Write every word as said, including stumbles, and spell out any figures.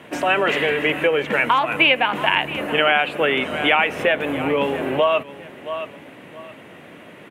Slammers are going to beat Billy's Grand Slam. I'll see about that. You know, Ashley, the i seven you will love. love